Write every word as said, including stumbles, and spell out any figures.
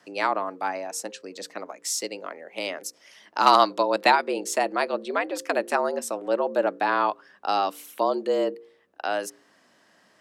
out on by essentially just kind of like sitting on your hands. Um, but with that being said, Michael, do you mind just kind of telling us a little bit about uh, Funded? Uh,